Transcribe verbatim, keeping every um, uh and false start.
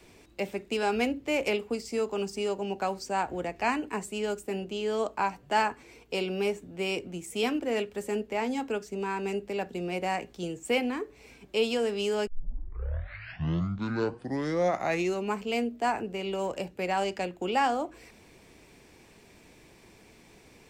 Efectivamente, el juicio conocido como causa Huracán ha sido extendido hasta el mes de diciembre del presente año, aproximadamente la primera quincena, ello debido a que la prueba ha ido más lenta de lo esperado y calculado.